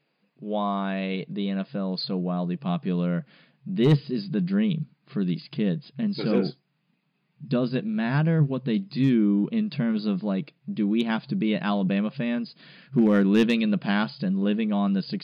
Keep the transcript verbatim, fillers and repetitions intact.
why the N F L is so wildly popular. This is the dream for these kids. And so is. Does it matter what they do in terms of, like, do we have to be Alabama fans who are living in the past and living on the